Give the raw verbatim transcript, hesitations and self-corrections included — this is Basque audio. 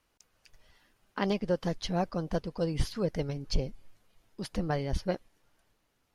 Anekdotatxoa kontatuko dizuet hementxe, uzten badidazue.